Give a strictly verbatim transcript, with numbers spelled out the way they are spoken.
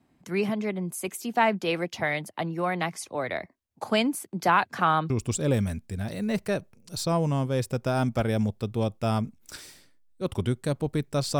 three sixty-five day returns on your next order. quince dot com. Suustuselementtinä. En ehkä saunaan veisi tätä ämpäriä, mutta tuota, jotkut tykkää popittaa